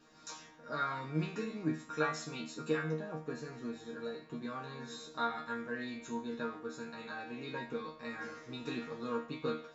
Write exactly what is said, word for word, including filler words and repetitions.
Uh, mingling with classmates. Okay, I'm the type of person who's uh, like, to be honest, uh, I'm very jovial type of person, and I really like to uh, mingle with a lot of people.